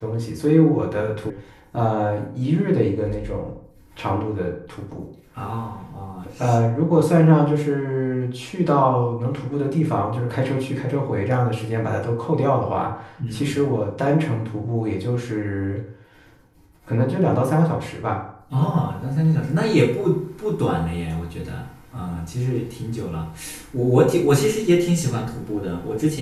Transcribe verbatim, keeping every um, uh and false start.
东西，所以我的徒呃一日的一个那种长度的徒步啊啊呃如果算上就是去到能徒步的地方，就是开车去开车回这样的时间，把它都扣掉的话，其实我单程徒步也就是可能就两到三个小时吧。哦，两三个小时，那也不不短了耶，我觉得，啊、呃，其实挺久了。我我挺我其实也挺喜欢徒步的，我之前。